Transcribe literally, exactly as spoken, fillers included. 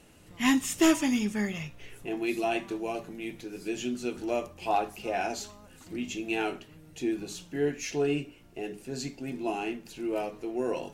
and Stephanie Verdick. And we'd like to welcome you to the Visions of Love podcast, reaching out to the spiritually and physically blind throughout the world.